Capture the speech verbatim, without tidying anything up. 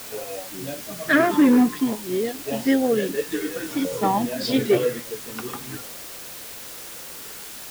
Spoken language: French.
un rue Montplaisir, zéro huit, six cents Givet.